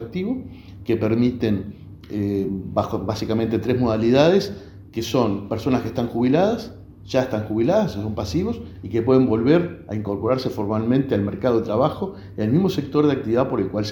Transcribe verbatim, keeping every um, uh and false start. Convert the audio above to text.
que permiten eh, bajo, básicamente tres modalidades, que son personas que están jubiladas, ya están jubiladas, son pasivos y que pueden volver a incorporarse formalmente al mercado de trabajo en el mismo sector de actividad por el cual se